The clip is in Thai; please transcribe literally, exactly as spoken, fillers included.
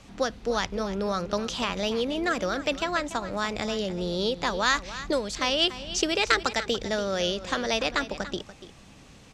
ปวดปวดหน่วงหน่วงตรงแขนอะไรอย่างนี้นิดหน่อยแต่ว่ามันเป็นแค่วันสองวันอะไรอย่างนี้แต่ว่าหนูใช้ชีวิตได้ตามปกติเลยทำอะไรได้ตามปกติ